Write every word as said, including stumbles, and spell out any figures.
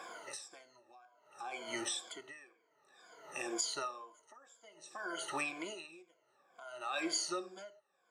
than what I used to do. And so, first things first, we need an isometric